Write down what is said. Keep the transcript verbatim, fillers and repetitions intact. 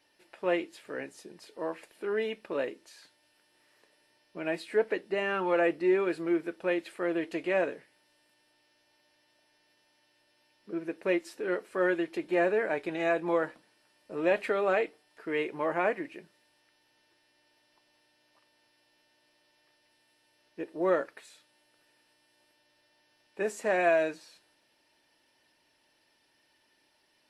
plates, for instance, or three plates. When I strip it down, what I do is move the plates further together. Move the plates further together, I can add more electrolyte, create more hydrogen. It works. This has